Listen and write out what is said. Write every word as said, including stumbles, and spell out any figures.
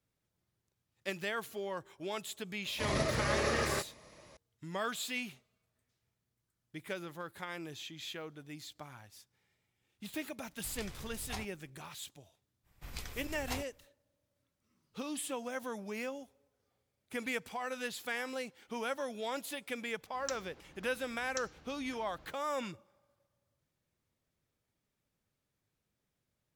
and therefore wants to be shown kindness, mercy, because of her kindness she showed to these spies. You think about the simplicity of the gospel. Isn't that it? Whosoever will can be a part of this family. Whoever wants it can be a part of it. It doesn't matter who you are. Come.